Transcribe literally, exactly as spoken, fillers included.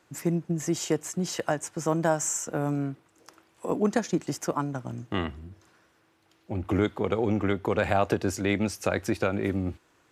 finden sich jetzt nicht als besonders ähm, unterschiedlich zu anderen. Mhm. Und Glück oder Unglück oder Härte des Lebens zeigt sich dann eben